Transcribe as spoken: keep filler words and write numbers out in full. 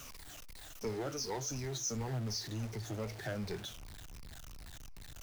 The word is also used synonymously with the word pandit.